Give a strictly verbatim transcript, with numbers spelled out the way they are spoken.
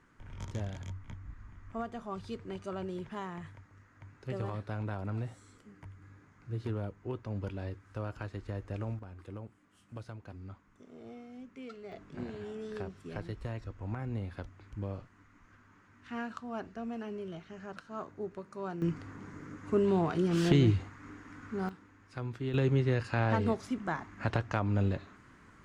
จ้ะเพราะว่าเจ้าของคิดในกรณีผ่าถ้าเจ้าของต่างดาวน้ำเนี่ยได้คิดว่าอู้ตรงเบิดไรแต่ว่าค่าใช้จ่ายแต่โรงพยาบาลกับโรงบ่ซ้ำกันเนาะตื่นเลยครับค่าใช้จ่ายกับประมาณนี้ครับบ่ค่าขวดต้องเป็นอันนี้แหละค่าคัดเข้าอุปกรณ์คุณหมออย่างนั้นฟรีเนาะซ้ำฟรีเลยมีแต่ค่าพันหกสิบบาทหัตถกรรมนั่นแหละ